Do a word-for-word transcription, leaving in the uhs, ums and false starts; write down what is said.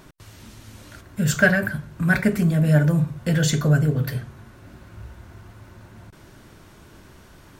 Euskarak marketina behar du erosiko badigute.